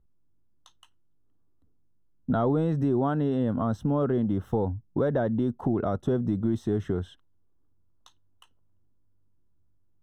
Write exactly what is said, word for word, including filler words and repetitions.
Na Wednesday one a m and small rain dey fall, weather dey cool at twelve degrees Celsius.